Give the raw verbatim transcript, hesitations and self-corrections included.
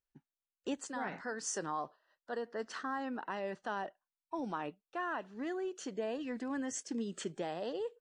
it's not right. personal. But at the time I thought, oh my God, really? Today? You're doing this to me today?